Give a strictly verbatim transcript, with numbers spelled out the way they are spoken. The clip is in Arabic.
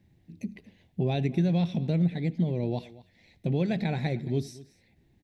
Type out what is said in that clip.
وبعد كده بقى حضرنا حاجتنا وروحنا. طب اقول لك على حاجه، بص،